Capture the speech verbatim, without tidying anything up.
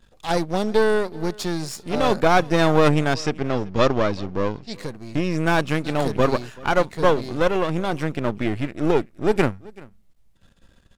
I wonder which is... You know uh, goddamn well he not sipping no Budweiser, bro. He could be. He's not drinking he no Budweiser. I don't, bro, be. let alone... He not drinking no beer. He, look, look at him. Look at him.